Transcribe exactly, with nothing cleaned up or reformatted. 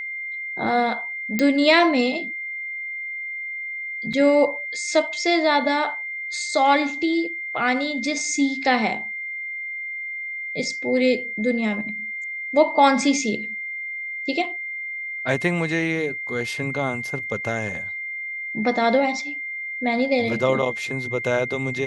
अ, दुनिया में जो सबसे ज़्यादा सॉल्टी पानी जिस सी का है, इस पूरे दुनिया में, वो कौन-सी सी है? ठीक है? आई थिंक मुझे ये क्वेश्चन का आंसर पता है। बता दो ऐसे ही, मैं नहीं दे रही विदाउट क्लू। ऑप्शंस बताया तो मुझे